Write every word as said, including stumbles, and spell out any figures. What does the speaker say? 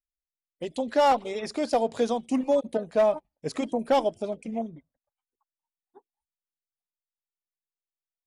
Mais ton cas, mais est-ce que ça représente tout le monde, ton cas? Est-ce que ton cas représente tout le monde?